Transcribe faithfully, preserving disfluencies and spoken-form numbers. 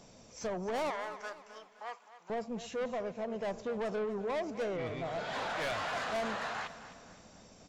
so well that he wasn't sure by the time he got through whether he was gay or not. Yeah. And